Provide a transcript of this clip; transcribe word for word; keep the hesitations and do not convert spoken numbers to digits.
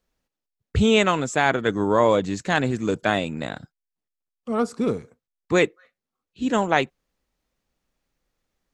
peeing on the side of the garage is kind of his little thing now. Oh, that's good. But he don't like